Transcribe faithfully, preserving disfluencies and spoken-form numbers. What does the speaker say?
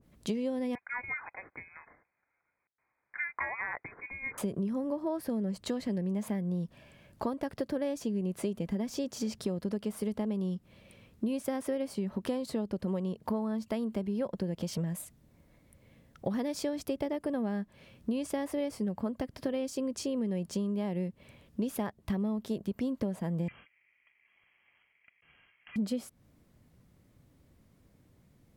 重要な役割を果たしています。日本語放送の視聴者の皆さんにコンタクトトレーシングについて正しい知識をお届けするために、ニューサウスウェル州保健省とともに考案したインタビューをお届けします。お話をしていただくのは、ニューサウスウェルスのコンタクトトレーシングチームの一員であるリサ・玉置ディピントーさんです。